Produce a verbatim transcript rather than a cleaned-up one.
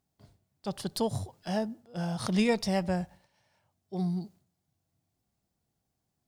dat we toch hè, uh, geleerd hebben om